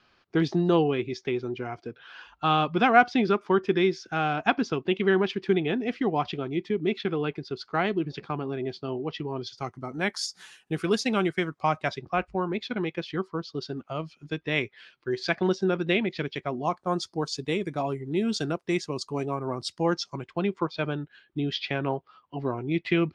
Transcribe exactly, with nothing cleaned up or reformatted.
There's no way he stays undrafted. Uh, but that wraps things up for today's uh, episode. Thank you very much for tuning in. If you're watching on YouTube, make sure to like and subscribe. Leave us a comment letting us know what you want us to talk about next. And if you're listening on your favorite podcasting platform, make sure to make us your first listen of the day. For your second listen of the day, make sure to check out Locked On Sports Today. They got all your news and updates about what's going on around sports on a twenty-four seven news channel over on YouTube.